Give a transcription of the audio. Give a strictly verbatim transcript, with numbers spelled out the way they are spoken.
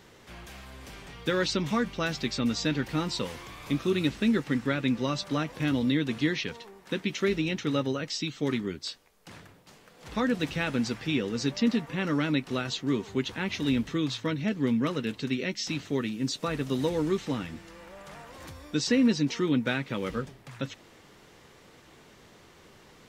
There are some hard plastics on the center console, including a fingerprint-grabbing gloss black panel near the gearshift, that betray the entry-level X C forty roots. Part of the cabin's appeal is a tinted panoramic glass roof which actually improves front headroom relative to the X C forty in spite of the lower roofline. The same isn't true in back, however. A